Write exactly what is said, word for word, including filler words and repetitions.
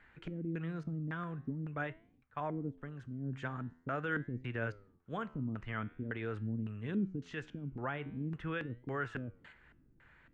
K R D O Newsline now joined by Colorado Springs Mayor John Suthers, as he does once a month here on K R D O's Morning News. Let's just jump right into it. Of course, uh,